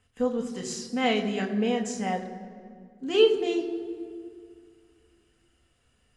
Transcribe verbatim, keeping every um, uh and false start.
Filled with dismay, the young man said, "Leave me."